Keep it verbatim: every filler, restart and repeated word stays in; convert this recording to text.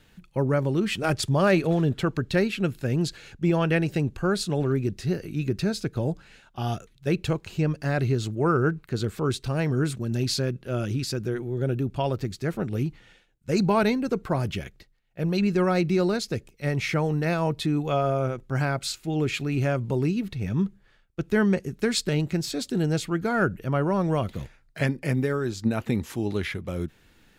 or revolution. That's my own interpretation of things beyond anything personal or egoti- egotistical. Uh, they took him at his word because they're first timers. When they said, uh, he said that we're going to do politics differently, they bought into the project. And maybe they're idealistic and shown now to uh, perhaps foolishly have believed him, but they're they're staying consistent in this regard. Am I wrong, Rocco? And and there is nothing foolish about